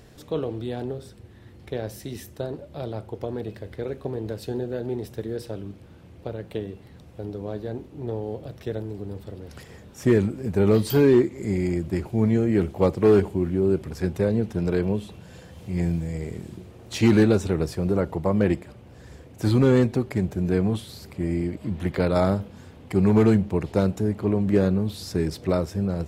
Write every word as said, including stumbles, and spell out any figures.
colombianos que asistan a la Copa América, ¿qué recomendaciones da el Ministerio de Salud para que cuando vayan no adquieran ninguna enfermedad? Sí, el, entre el once de, eh, de junio y el cuatro de julio del presente año tendremos en eh, Chile la celebración de la Copa América. Este es un evento que entendemos que implicará que un número importante de colombianos se desplacen a